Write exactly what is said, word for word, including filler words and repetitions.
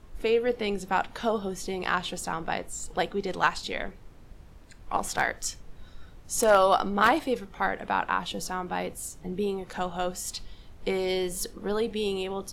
Favorite things about co-hosting Astra Soundbites like we did last year. I'll start. So my favorite part about Astra Soundbites and being a co-host is really being able